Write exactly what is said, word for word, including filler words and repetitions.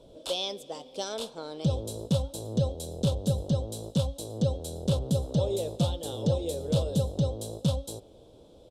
Band's back on, honey. Oye, pana, oye, brother.